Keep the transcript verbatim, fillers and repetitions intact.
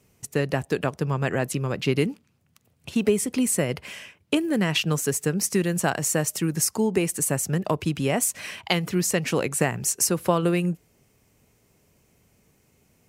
Doctor Muhammad Razi Muhammad Jaidin. He basically said, in the national system, students are assessed through the school-based assessment, or P B S, and through central exams. So following